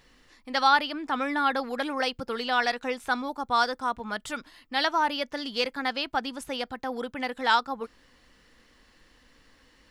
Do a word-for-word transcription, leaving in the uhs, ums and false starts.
இந்த வாரியம் தமிழ்நாடு உடல் உழைப்பு தொழிலாளர்கள் சமூக பாதுகாப்பு மற்றும் நல வாரியத்தில் ஏற்கனவே பதிவு செய்யப்பட்ட உறுப்பினர்களாக